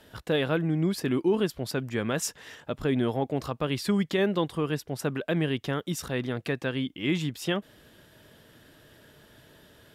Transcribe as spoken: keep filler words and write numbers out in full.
Tahir al-Nounou, c'est le haut responsable du Hamas. Après une rencontre à Paris ce week-end entre responsables américains, israéliens, qataris et égyptiens,